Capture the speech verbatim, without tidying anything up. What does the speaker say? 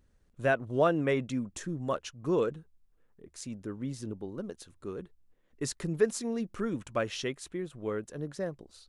That one may do too much good, exceed the reasonable limits of good, is convincingly proved by Shakespeare's words and examples.